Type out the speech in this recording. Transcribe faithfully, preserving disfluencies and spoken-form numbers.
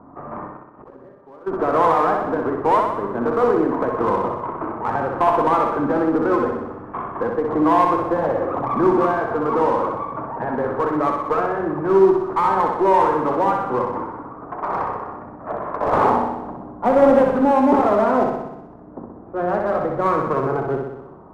Headquarters got all our accident reports. They sent a building inspector over. I had to talk them out of condemning the building. They're fixing all the stairs, new glass in the doors, and they're putting up brand new tile floor in the washroom. I'm going to get some more water, Al. Say, I gotta be gone for a minute.